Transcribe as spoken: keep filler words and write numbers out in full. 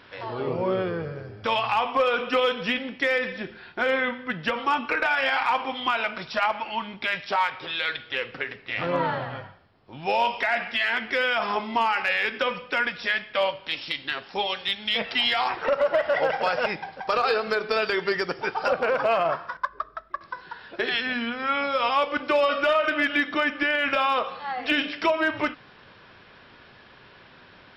तो अब जो जिनके जमकड़ा है अब मलक साहब उनके साथ लड़ते फिरते हैं। वो कहते हैं कि हमारे दफ्तर से तो किसी ने फोन ही नहीं किया। पर मेरे तरह डिग पी अब दो हजार भी नहीं कोई देना जिसको भी